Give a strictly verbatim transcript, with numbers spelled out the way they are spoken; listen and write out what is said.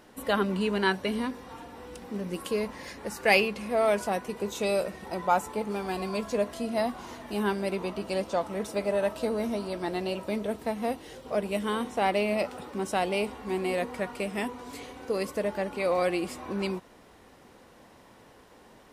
इसका हम घी बनाते हैं। तो देखिए स्प्राइट है और साथ ही कुछ बास्केट में मैंने मिर्च रखी है। यहाँ मेरी बेटी के लिए चॉकलेट्स वगैरह रखे हुए हैं। ये मैंने नेल पेंट रखा है और यहाँ सारे मसाले मैंने रख रखे हैं। तो इस तरह करके और इस